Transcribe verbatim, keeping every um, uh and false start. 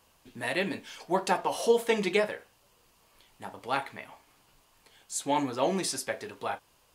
met him and worked out the whole thing together. Now the blackmail. Swan was only suspected of blackmail